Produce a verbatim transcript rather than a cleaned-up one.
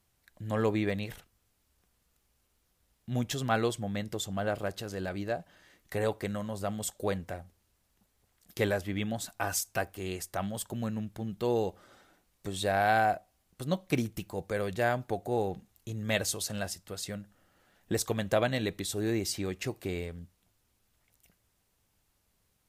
no lo vi venir. Muchos malos momentos o malas rachas de la vida creo que no nos damos cuenta que las vivimos hasta que estamos como en un punto pues ya, pues no crítico, pero ya un poco inmersos en la situación. Les comentaba en el episodio dieciocho que